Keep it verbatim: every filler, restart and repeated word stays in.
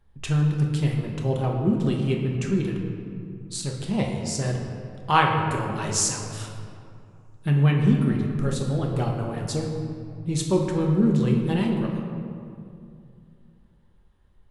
turned to the king and told how rudely he had been treated, Sir Kay said, "I will go myself." And when he greeted Percival and got no answer, he spoke to him rudely and angrily.